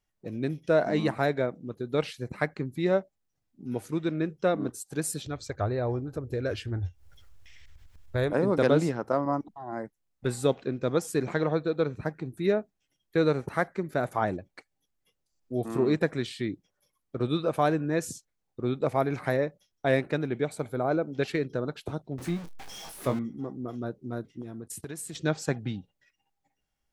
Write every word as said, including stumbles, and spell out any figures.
ان انت اي مم. حاجه ما تقدرش تتحكم فيها، المفروض ان انت ما تسترسش نفسك عليها، او ان انت ما تقلقش منها. فاهم ايوه، انت بس. جليها تعمل معاها عادي. بالظبط، انت بس الحاجه الوحيده اللي تقدر تتحكم فيها، تقدر تتحكم في افعالك وفي مم. رؤيتك للشيء. ردود افعال الناس، ردود افعال الحياه، ايا كان اللي بيحصل في العالم ده شيء انت مالكش تحكم فيه. فما ما ما ما, يعني ما تسترسش نفسك بيه.